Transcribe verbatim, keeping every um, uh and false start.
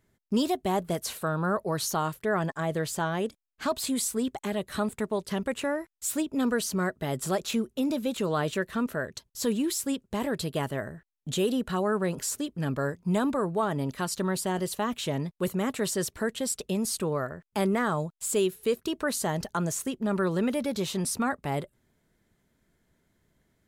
Need a bed that's firmer or softer on either side? Helps you sleep at a comfortable temperature? Sleep Number Smart Beds let you individualize your comfort, so you sleep better together. J D Power ranks Sleep Number number one in customer satisfaction with mattresses purchased in-store. And now, save fifty percent on the Sleep Number Limited Edition Smart Bed